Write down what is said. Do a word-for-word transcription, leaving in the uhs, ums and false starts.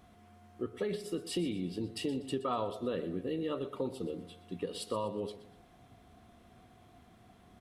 Replace the T's in Tim Tebow's name with any other consonant to get Star Wars.